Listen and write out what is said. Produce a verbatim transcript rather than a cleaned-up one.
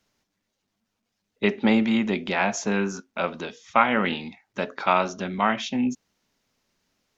It may be the gases of the firing that caused the Martians.